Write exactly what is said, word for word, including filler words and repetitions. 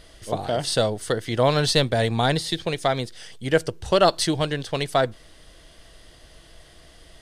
Okay. So for if you don't understand betting, minus two twenty-five means you'd have to put up two hundred twenty-five